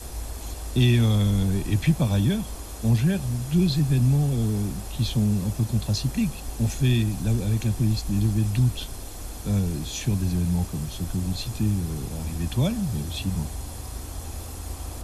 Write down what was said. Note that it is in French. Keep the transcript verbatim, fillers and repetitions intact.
Et, euh, et puis par ailleurs, on gère deux événements euh, qui sont un peu contracycliques. On fait, là, avec la police, des levées de doute euh, sur des événements comme ceux que vous citez, euh, Henri Vétoile, mais aussi dans